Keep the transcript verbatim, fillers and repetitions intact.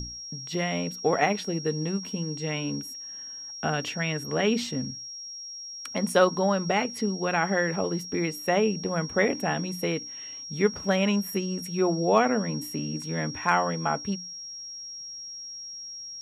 James, or actually the New King James uh, translation. And so going back to what I heard Holy Spirit say during prayer time, he said, you're planting seeds, you're watering seeds, you're empowering my people.